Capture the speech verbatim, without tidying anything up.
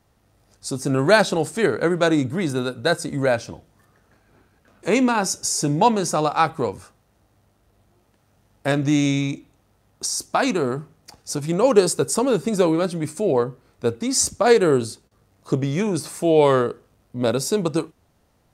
So it's an irrational fear. Everybody agrees that that's irrational. Eimas simomis ala akrov. And the spider, so if you notice that some of the things that we mentioned before, that these spiders could be used for medicine, but the